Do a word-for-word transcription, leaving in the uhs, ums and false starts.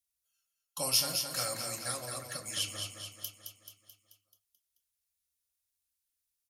cosa que arruïnava l'arquebisbe.